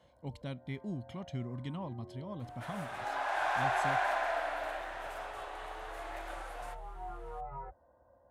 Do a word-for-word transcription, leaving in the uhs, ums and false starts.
och där det är oklart hur originalmaterialet behandlas. Alltså